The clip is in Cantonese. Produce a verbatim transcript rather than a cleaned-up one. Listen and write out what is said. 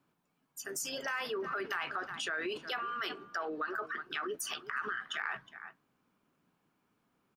陳師奶要去大角咀欽明道搵個朋友一齊打麻雀